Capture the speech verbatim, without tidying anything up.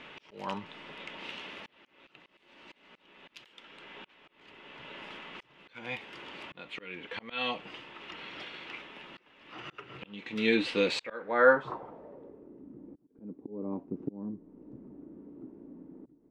form. Okay, that's ready to come out. And you can use the start wires and pull it off the form.